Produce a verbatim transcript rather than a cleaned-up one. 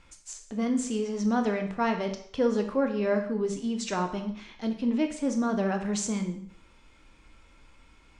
then sees his mother in private, kills a courtier who was eavesdropping, and convicts his mother of her sin.